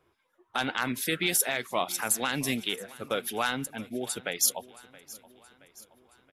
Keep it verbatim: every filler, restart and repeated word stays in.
An amphibious aircraft has landing gear for both land and water-based operations.